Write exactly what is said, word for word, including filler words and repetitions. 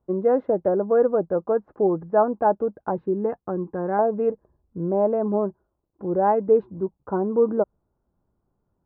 Challenger shuttle वयर वतकच स्फोट जावन तातूंत आशिल्ले अंतराळवीर मेले म्हूण पुराय देश दुख्खान बुडलो.